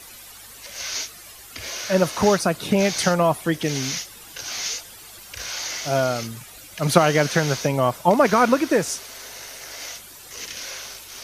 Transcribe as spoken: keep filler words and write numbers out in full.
And of course, I can't turn off freaking... Um, I'm sorry, I gotta turn the thing off. Oh my god, look at this!